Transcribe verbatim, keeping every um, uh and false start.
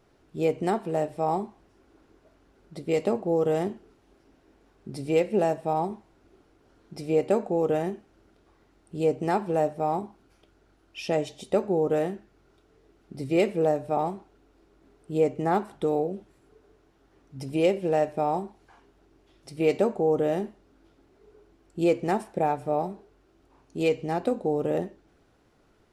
jedna w lewo, dwie do góry, dwie w lewo, dwie do góry, jedna w lewo, sześć do góry, dwie w lewo, jedna w dół, dwie w lewo, dwie do góry, jedna w prawo, jedna do góry,